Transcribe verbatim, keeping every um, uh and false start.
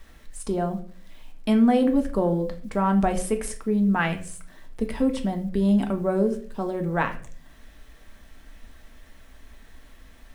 Steel, inlaid with gold, drawn by six green mice, the coachman being a rose-colored rat.